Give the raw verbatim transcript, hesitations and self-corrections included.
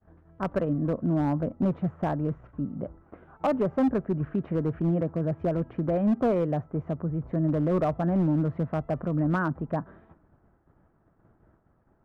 aprendo nuove necessarie sfide. Oggi è sempre più difficile definire cosa sia l'Occidente e la stessa posizione dell'Europa nel mondo si è fatta problematica.